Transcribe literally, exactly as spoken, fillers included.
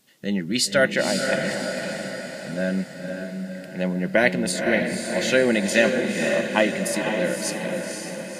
Then you restart your iPad, and then, and then when you're back in the screen, I'll show you an example here of how you can see the lyrics again.